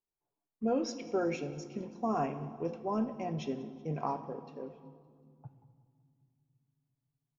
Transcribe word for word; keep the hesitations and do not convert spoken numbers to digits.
Most versions can climb with one engine inoperative.